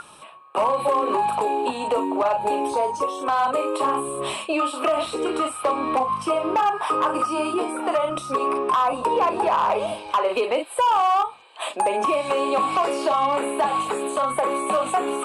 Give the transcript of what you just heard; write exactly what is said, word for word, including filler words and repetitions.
Powolutku i dokładnie, przecież mamy czas. Już wreszcie czystą pupcię mam. A gdzie jest ręcznik? Ajajaj. Ale wiemy co? Będziemy nią potrząsać, wstrząsać, wstrząsać.